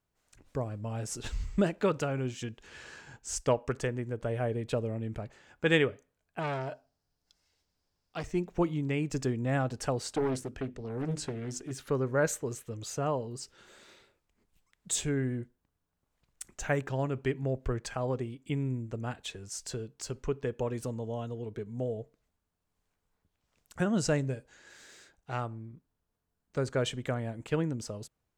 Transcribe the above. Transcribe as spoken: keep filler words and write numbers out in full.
Brian Myers, Matt Cardona should stop pretending that they hate each other on Impact. But anyway, uh, I think what you need to do now to tell stories that people are into is, is for the wrestlers themselves to take on a bit more brutality in the matches, to to put their bodies on the line a little bit more. And I'm not saying that um, those guys should be going out and killing themselves,